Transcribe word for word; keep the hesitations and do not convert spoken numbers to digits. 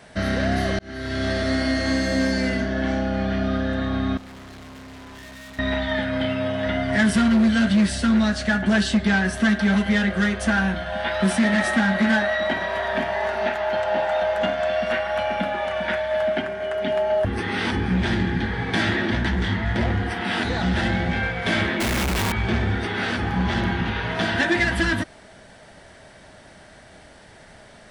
Arizona, we love you so much. God bless you guys. Thank you. I hope you had a great time. We'll see you next time. Good night.